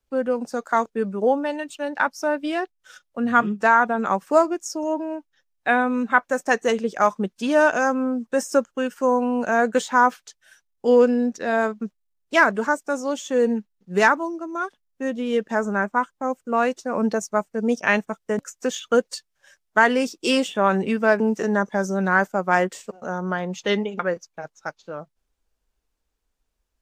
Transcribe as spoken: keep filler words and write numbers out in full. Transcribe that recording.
Ausbildung zur Kaufbüro Büromanagement absolviert und habe Mhm. da dann auch vorgezogen. Ähm, habe das tatsächlich auch mit dir ähm, bis zur Prüfung äh, geschafft. Und ähm, ja, du hast da so schön Werbung gemacht für die Personalfachkaufleute und das war für mich einfach der nächste Schritt, weil ich eh schon überwiegend in der Personalverwaltung äh, meinen ständigen Arbeitsplatz hatte.